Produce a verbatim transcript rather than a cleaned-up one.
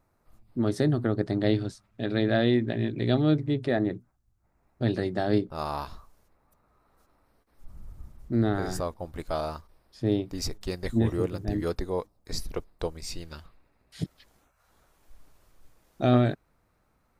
Moisés no creo que tenga hijos. El rey David, Daniel, digamos que, que Daniel. O el rey David. Ah, esa Nah, estaba complicada. sí. Dice, ¿quién descubrió el Necesitamos. antibiótico streptomicina? A ver,